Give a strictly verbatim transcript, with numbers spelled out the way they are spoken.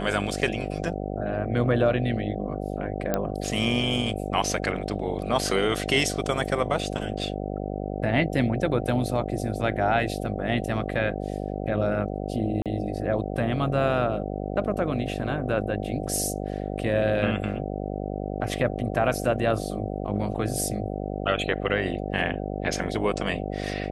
Mas a música é linda. É, Meu Melhor Inimigo, aquela. Sim, nossa, aquela é muito boa. Nossa, eu fiquei escutando aquela bastante. Tem, tem muita boa. Tem uns rockzinhos legais também. Tem uma que é aquela que é o tema da, da protagonista, né? Da, da Jinx, que é. Uhum. Acho que é Pintar a Cidade de Azul, alguma coisa assim. Eu acho que é por aí. É, essa é muito boa também.